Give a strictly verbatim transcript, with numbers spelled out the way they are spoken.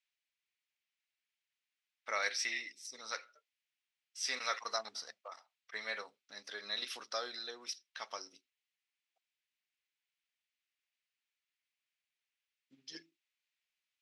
Pero a ver si, si nos, ac- si nos acordamos. Epa, primero, entre Nelly Furtado y Lewis Capaldi. Yo,